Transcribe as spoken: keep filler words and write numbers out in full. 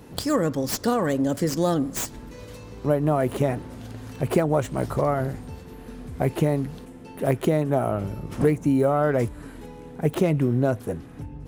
Curable scarring of his lungs. Right now I can't. I can't wash my car. I can't, I can't uh, rake the yard. I, I can't do nothing.